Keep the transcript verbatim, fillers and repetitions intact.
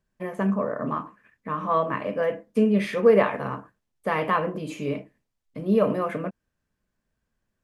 三口人嘛，然后买一个经济实惠点儿的，在大温地区，你有没有什么